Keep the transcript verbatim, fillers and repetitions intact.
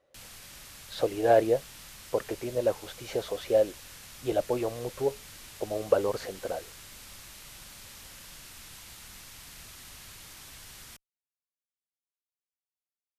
solidaria porque tiene la justicia social y el apoyo mutuo como un valor central.